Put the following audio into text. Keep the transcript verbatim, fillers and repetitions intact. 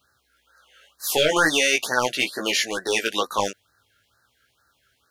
Former Yei County Commissioner David Lacombe